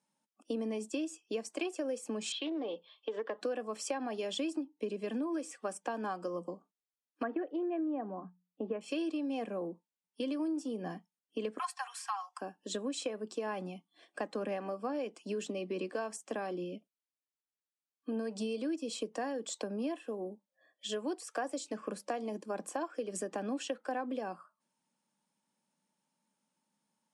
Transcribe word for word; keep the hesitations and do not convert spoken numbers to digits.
Именно здесь я встретилась с мужчиной, из-за которого вся моя жизнь перевернулась с хвоста на голову. Моё имя Мемо, и я Фейри Мерроу, или Ундина, или просто русалка, живущая в океане, которая омывает южные берега Австралии. Многие люди считают, что Мерроу живут в сказочных хрустальных дворцах или в затонувших кораблях.